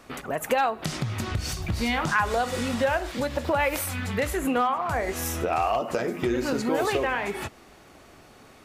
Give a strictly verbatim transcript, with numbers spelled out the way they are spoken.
Let's go. Jim, I love what you've done with the place. This is nice. Oh, thank you. This, this is, is really cool. nice.